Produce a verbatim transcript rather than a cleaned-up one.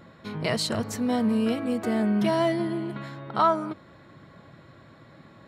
Yaşat beni yeniden, gel al.